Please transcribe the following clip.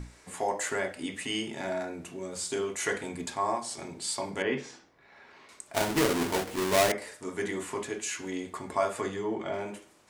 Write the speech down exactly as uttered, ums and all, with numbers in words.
four track E P, and we're still tracking guitars and some bass. And yeah, we hope you like the video footage we compile for you, and